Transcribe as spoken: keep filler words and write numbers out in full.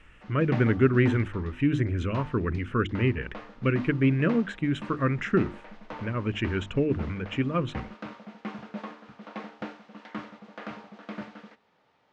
Might have been a good reason for refusing his offer when he first made it, but it could be no excuse for untruth, now that she has told him that she loves him.